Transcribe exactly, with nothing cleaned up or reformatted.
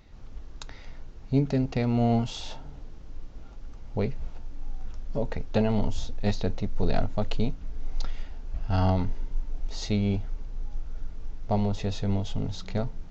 Intentemos wave. Ok, tenemos este tipo de alfa aquí. Um, si vamos y hacemos un scale,